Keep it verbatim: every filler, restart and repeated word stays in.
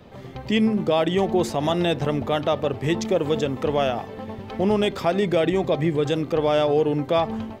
तीन गाड़ियों को सामान्य धर्मकांटा पर भेजकर वजन करवाया। उन्होंने खाली गाड़ियों का भी वजन करवाया और उनका